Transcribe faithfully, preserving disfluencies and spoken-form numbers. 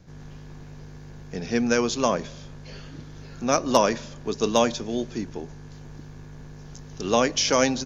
In him there was life, and that life was the light of all people. The light shines